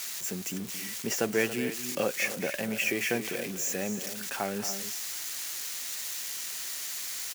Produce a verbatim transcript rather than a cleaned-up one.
Mister Bradley urged the administration to examine current